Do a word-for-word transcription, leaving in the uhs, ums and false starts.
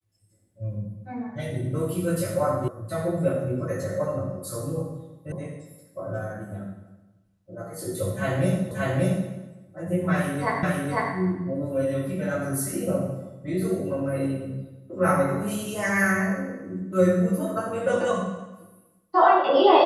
Ừ. Ừ. Thế thì đôi khi con trẻ con thì trong công việc thì có thể trẻ con ở cuộc sống luôn. Thế thế gọi là gì nhỉ? Gọi là cái sự trưởng thành ấy, thành ấy. Anh thấy mày Dạ, mày dạ. một người nhiều khi mày làm dược sĩ rồi. Ví dụ mà mày lúc nào mày cũng hi hi ha ha, cười vui thuốc đâu biết đâu đâu. Sao anh lại nghĩ là